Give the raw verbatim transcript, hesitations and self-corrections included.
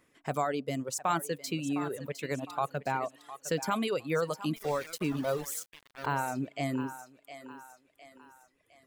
have already been responsive to you and what you're going to talk about. So tell me what you're looking forward to most, um, and and